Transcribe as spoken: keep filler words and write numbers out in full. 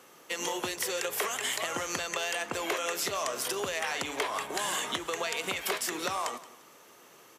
And moving to the front, and remember that the world's yours. Do it how you want. You've been waiting here for too long.